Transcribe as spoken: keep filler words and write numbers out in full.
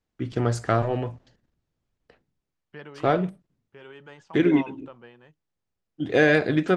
Pique mais calma, Peruíbe. sabe? Peruíbe é em São Paulo Peruíbe. também, né? É,